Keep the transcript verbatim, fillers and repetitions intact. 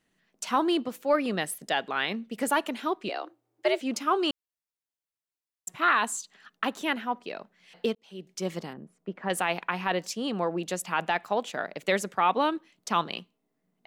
Tell me before you miss the deadline because I can help you. But if you tell me it's passed, I can't help you. It paid dividends because I, I had a team where we just had that culture. If there's a problem, tell me.